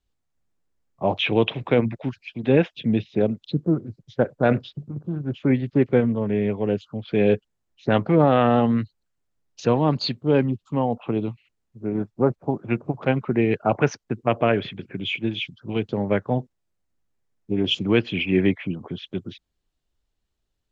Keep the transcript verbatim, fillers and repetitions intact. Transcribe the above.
Alors, tu retrouves quand même beaucoup le sud-est, mais c'est un petit peu, ça, ça a un petit peu plus de solidité quand même dans les relations. C'est, c'est un peu un, c'est vraiment un petit peu à mi-chemin entre les deux. Je, ouais, je trouve, je trouve quand même que les, après, c'est peut-être pas pareil aussi, parce que le sud-est, j'ai toujours été en vacances, et le sud-ouest, j'y ai vécu, donc c'est peut-être aussi.